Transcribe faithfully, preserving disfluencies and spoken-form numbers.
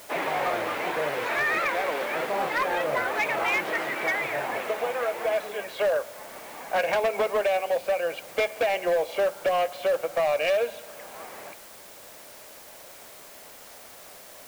The winner of Best in Surf at Helen Woodward Animal Center's fifth annual Surf Dog Surf-a-thon is